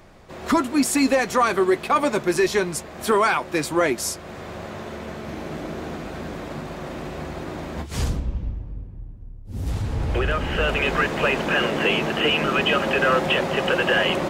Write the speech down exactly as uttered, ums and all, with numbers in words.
Could we see their driver recover the positions throughout this race? With us serving a grid place penalty, the team have adjusted our objective for the day.